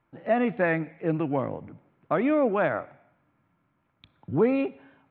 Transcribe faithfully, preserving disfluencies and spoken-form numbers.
anything in the world. Are you aware? We